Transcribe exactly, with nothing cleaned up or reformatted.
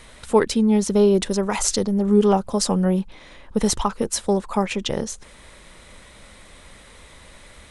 fourteen years of age, was arrested in the Rue de la Cossonnerie with his pockets full of cartridges.